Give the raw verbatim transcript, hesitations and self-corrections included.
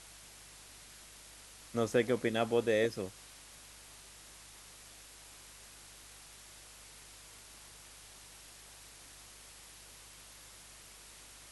No sé qué opinas vos de eso.